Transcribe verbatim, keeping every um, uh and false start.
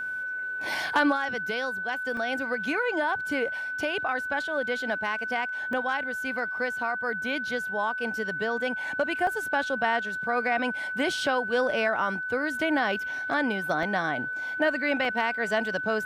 I'm live at Dale's Weston Lanes, where we're gearing up to tape our special edition of Pack Attack. Now, wide receiver Chris Harper did just walk into the building, but because of Special Badgers programming, this show will air on Thursday night on Newsline nine. Now, the Green Bay Packers enter the post